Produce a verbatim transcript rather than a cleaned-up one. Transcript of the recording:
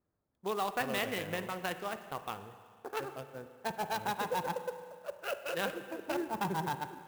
冇老細 man 咧 man 幫曬做一條棒。